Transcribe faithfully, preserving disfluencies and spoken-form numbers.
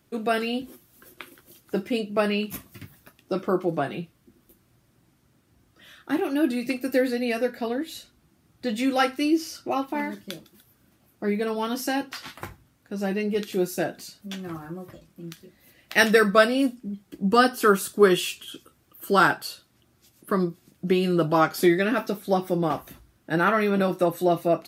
bunny, the pink bunny, the purple bunny. I don't know. Do you think that there's any other colors? Did you like these, Wildfire? Thank you. Are you going to want a set? Because I didn't get you a set. No, I'm okay. Thank you. And their bunny butts are squished flat from being in the box. So you're going to have to fluff them up. And I don't even know if they'll fluff up